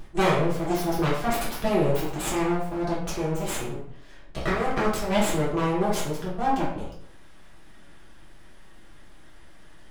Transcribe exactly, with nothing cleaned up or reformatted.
Then, for this was my first experience of the sound-folded transition, the iron alternation of my emotions bewildered me.